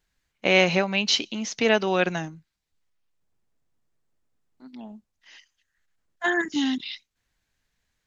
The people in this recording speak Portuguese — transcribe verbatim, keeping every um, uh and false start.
É realmente inspirador, né? Uhum. Ah,